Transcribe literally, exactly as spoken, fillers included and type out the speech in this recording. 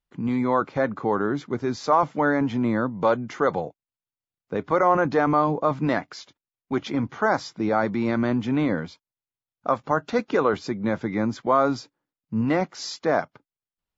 New York headquarters with his software engineer, Bud Tribble. They put on a demo of Next, which impressed the I B M engineers. Of particular significance was Next Step,